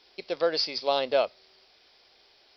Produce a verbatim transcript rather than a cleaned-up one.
Keep the vertices lined up.